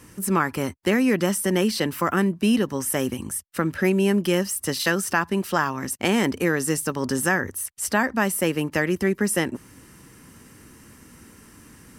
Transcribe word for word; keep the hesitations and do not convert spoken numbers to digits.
Market, they're your destination for unbeatable savings. From premium gifts to show-stopping flowers and irresistible desserts. Start by saving thirty-three percent.